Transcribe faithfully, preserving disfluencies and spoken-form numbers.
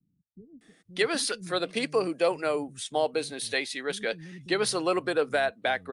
Give us, for the people who don't know small business Stacy Riska, give us a little bit of that background